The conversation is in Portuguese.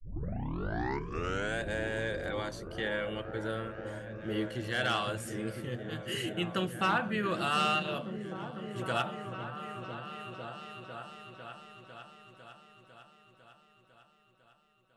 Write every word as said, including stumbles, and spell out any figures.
É, é, eu acho que é uma coisa meio que geral, assim. Então, Fábio, ah, diga lá.